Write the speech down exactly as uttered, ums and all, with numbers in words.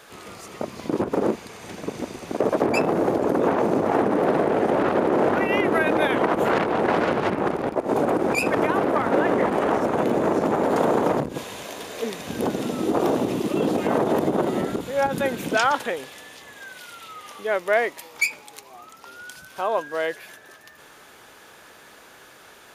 That thing's stopping. You got brakes. Hella brakes.